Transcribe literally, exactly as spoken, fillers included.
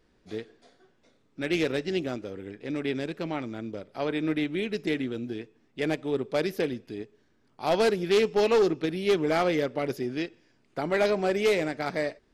நடிகர் ரஜினிகாந்த் அவர்கள் என்னுடைய நெருக்கமான நண்பர். அவர் என்னுடைய வீடு தேடி வந்து எனக்கு ஒரு பரிசளித்து அவர் இதே போல ஒரு பெரிய விழாவை ஏற்பாடு செய்து தமிழகம் அறிய எனக்காக